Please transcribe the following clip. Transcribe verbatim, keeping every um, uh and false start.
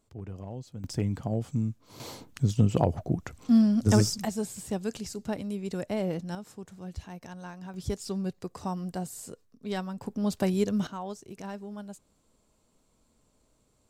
Bude raus, wenn zehn kaufen, ist das auch gut. Mhm. Das Aber ist, also es ist ja wirklich super individuell, ne? Photovoltaikanlagen habe ich jetzt so mitbekommen, dass ja man gucken muss bei jedem Haus, egal wo man das